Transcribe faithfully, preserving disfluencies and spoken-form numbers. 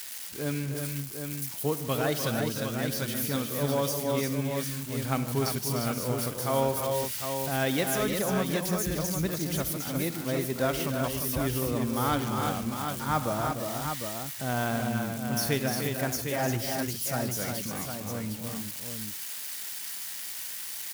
Im, im, im roten Bereich dann nicht. Wir haben zum Beispiel vierhundert Euro ausgegeben und haben einen Kurs für zweihundert Euro verkauft. Äh, jetzt sollte ich auch mal wieder testen, was Mitgliedschaften angeht, weil wir da schon noch viel höhere Margen haben. Aber äh, uns fehlt da einfach ganz ehrlich die Zeit, sag ich mal. Und,